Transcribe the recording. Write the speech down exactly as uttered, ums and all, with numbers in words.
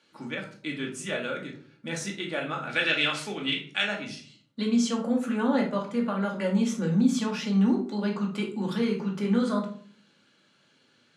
Couverte et de dialogue. Merci également à Valérian Fournier à la régie. L'émission Confluent est portée par l'organisme Mission Chez Nous pour écouter ou réécouter nos entretiens.